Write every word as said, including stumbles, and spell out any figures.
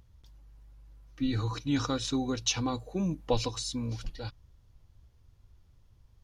Би хөхнийхөө сүүгээр чамайг хүн болгосон мөртлөө.